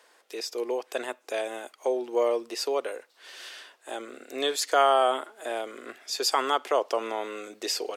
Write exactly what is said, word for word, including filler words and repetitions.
Och låten hette Old World Disorder. Um, nu ska um, Susanna prata om någon disorder.